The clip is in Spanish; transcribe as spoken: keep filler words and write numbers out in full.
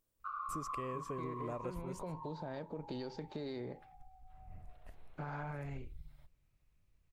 Es que es, es el, que la respuesta. Es muy confusa, ¿eh? Porque yo sé que... Ay...